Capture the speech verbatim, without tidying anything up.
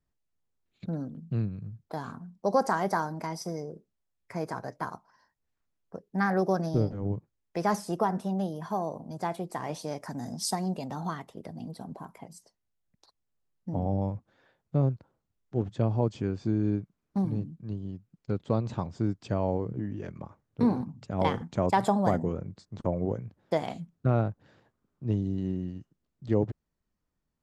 嗯，嗯，对啊，不过找一找应该是可以找得到。不那如果你对我，比较习惯听力以后，你再去找一些可能深一点的话题的那一种 podcast。嗯哦，那我比较好奇的是，你嗯你的专长是教语言嘛？对不对？嗯，对教啊，教教中文，外国人中文。对。那你有